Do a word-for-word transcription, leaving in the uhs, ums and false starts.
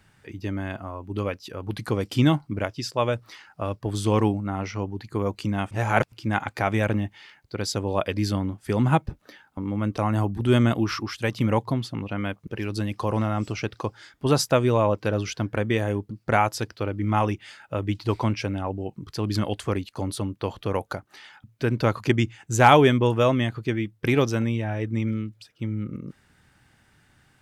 ideme budovať butikové kino v Bratislave po vzoru nášho butikového kina kina a kaviarne, ktoré sa volá Edison Film Hub. Momentálne ho budujeme už, už tretím rokom, samozrejme prirodzene korona nám to všetko pozastavila, ale teraz už tam prebiehajú práce, ktoré by mali byť dokončené, alebo chceli by sme otvoriť koncom tohto roka. Tento ako keby záujem bol veľmi ako keby prirodzený a jedným takým